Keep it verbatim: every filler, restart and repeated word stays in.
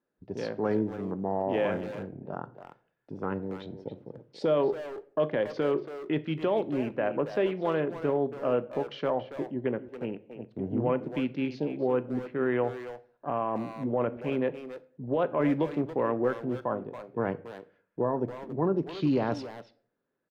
displays yeah. in the mall yeah. and, and uh, designers and so forth. So, okay, so if you don't need that, let's say you want to build a bookshelf that you're going to paint. Mm-hmm. You want it to be decent wood material. Um, you want to paint it. What are you looking for, and where can you find it? Right. Well, the, one of the key aspects